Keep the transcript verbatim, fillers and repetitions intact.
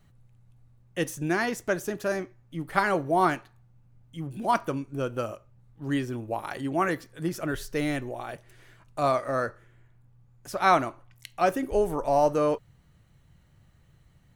it's nice, but at the same time, you kind of want you want the the the reason why. You want to at least understand why. Uh, or so I don't know. I think overall though,